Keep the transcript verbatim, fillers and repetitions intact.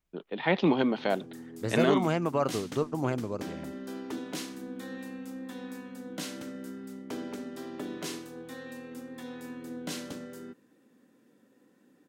الحاجات المهمه فعلا. بس ده دور مهم برضو، دور مهم برضو يعني.